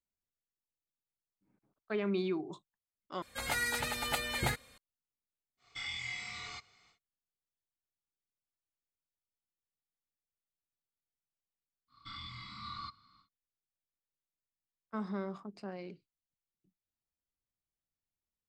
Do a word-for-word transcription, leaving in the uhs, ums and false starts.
ก็ยังมีอยู่อ๋ออ่าฮะเข้าใจ